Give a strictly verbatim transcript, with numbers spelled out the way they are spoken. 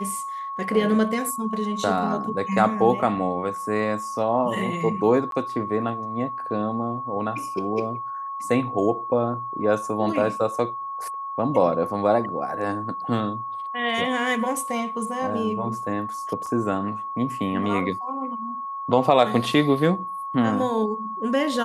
Tá criando uma tensão pra gente ir pra um Tá, outro daqui a lugar, pouco, né? amor, vai ser só. Eu tô É. doido pra te ver na minha cama ou na sua, sem roupa, e a sua vontade Ui. tá só. Vambora, vambora agora. É, ai, bons tempos, né, É, amigo? bons tempos, tô precisando. Enfim, Não, não amiga. fala não. Vamos falar É. contigo, viu? Hum. Amor, um beijão.